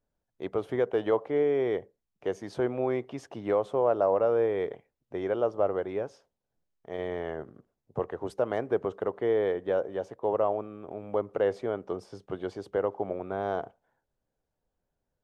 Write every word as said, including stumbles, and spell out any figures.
Y pues fíjate, yo que, que sí soy muy quisquilloso a la hora de, de ir a las barberías, eh, porque justamente pues creo que ya, ya se cobra un, un buen precio, entonces pues yo sí espero como una,